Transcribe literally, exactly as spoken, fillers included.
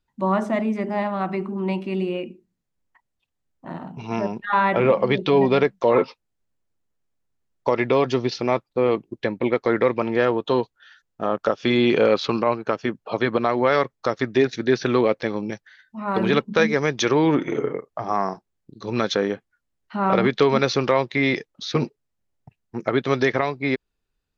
बहुत सारी जगह है वहां पे घूमने के लिए। अ, हम्म। घाट और अभी तो वगैरह। उधर एक कॉरिडोर जो विश्वनाथ टेम्पल का कॉरिडोर बन गया है, वो तो अ, काफी अ, सुन रहा हूँ कि काफी भव्य बना हुआ है, और काफी देश विदेश से लोग आते हैं घूमने। तो हाँ मुझे लगता है कि हमें जरूर अ, हाँ, घूमना चाहिए। और हाँ। अभी तो मैंने सुन रहा हूँ कि सुन अभी तो मैं देख रहा हूँ कि